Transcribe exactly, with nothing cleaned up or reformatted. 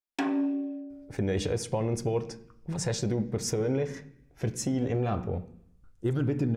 Finde ich ein spannendes Wort. Was hast du persönlich für Ziele im Leben? Immer wieder